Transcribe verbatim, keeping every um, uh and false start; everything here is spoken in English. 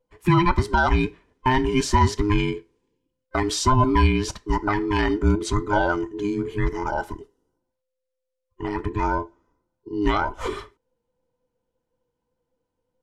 feeling up his body, and he says to me, "I'm so amazed that my man boobs are gone. Do you hear that often?" And I have to go, "No."